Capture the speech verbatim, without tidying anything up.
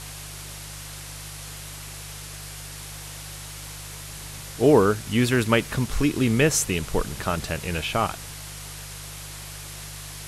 Or users might completely miss the important content in a shot.